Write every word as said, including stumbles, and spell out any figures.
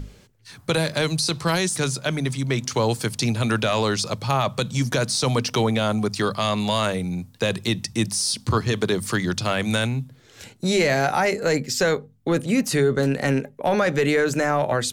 But I, I'm surprised because, I mean, if you make twelve hundred dollars, fifteen hundred dollars a pop, but you've got so much going on with your online that it it's prohibitive for your time then? Yeah, I like, so with YouTube and, and all my videos now are